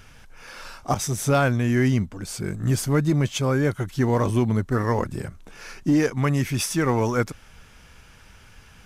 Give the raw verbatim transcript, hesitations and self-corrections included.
А социальные ее импульсы несводимы человека к его разумной природе. И манифестировал это